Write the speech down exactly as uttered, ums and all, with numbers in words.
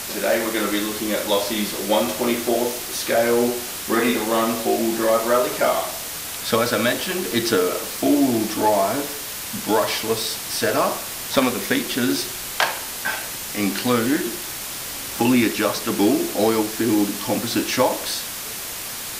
Today we're going to be looking at Lossie's one twenty-fourth scale ready to run four-wheel drive rally car. So as I mentioned, it's a four-wheel drive brushless setup. Some of the features include fully adjustable oil-filled composite shocks,